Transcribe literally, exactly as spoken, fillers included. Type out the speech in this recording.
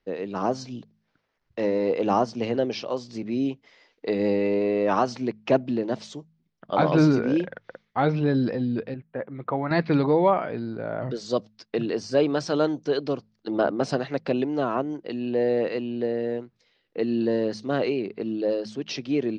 آه، العزل. آه، العزل هنا مش قصدي بيه آه، عزل الكابل نفسه. انا قصدي عزل بيه عزل ال- ال- الت- المكونات اللي جوه ال- بالظبط ال- ازاي مثلا تقدر م- مثلا احنا اتكلمنا عن ال ال ال اسمها ايه السويتش جير